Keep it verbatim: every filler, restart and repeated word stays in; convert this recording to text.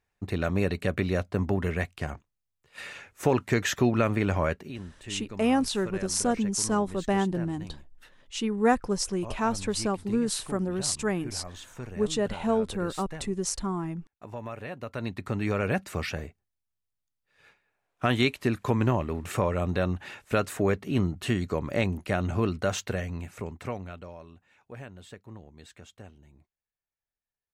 Till Amerikabiljetten borde räcka. Folkhögskolan ville ha ett intyg. She answered with a sudden self-abandonment. She recklessly cast herself loose from the restraints which had held her up to this time. Var man rädd att han inte kunde göra rätt för sig? Han gick till kommunalordföranden för att få ett intyg om änkan Hulda Sträng från Trångadal och hennes ekonomiska ställning.